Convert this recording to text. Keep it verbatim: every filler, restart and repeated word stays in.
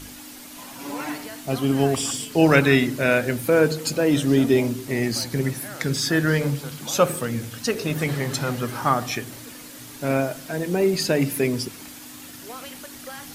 As we've all already uh, inferred, today's reading is going to be considering suffering, particularly thinking in terms of hardship. Uh, and it may say things